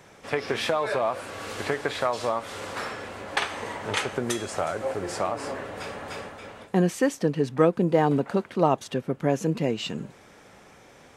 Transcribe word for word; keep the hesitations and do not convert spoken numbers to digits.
Take the shells off. We take the shells off and put the meat aside for the sauce. An assistant has broken down the cooked lobster for presentation.